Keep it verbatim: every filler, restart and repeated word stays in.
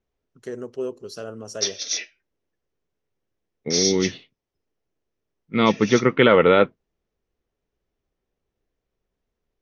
que no pudo cruzar al más allá. Uy. No, pues yo creo que la verdad,